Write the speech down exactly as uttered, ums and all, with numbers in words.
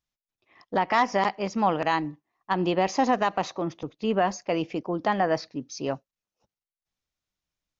La casa és molt gran, amb diverses etapes constructives que dificulten la descripció.